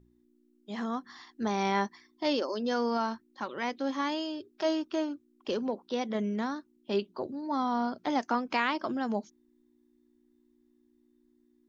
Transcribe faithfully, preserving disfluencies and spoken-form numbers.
Vậy hả? Mà thí dụ như, ơ, thật ra tôi thấy cái cái, kiểu, một gia đình á thì cũng, ơ ý là con cái cũng là một